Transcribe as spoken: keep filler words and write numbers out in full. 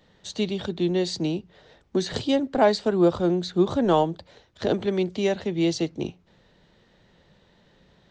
studie gedoen is nie, moes geen prysverhogings hoegenaamd geïmplementeer gewees het nie.